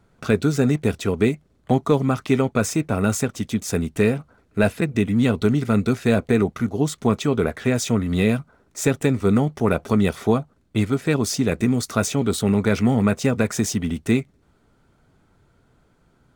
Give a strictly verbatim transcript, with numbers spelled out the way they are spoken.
Après deux années perturbées, encore marquées l'an passé par l'incertitude sanitaire, la Fête des Lumières deux mille vingt-deux fait appel aux plus grosses pointures de la création lumière, certaines venant pour la première fois, et veut faire aussi la démonstration de son engagement en matière d'accessibilité.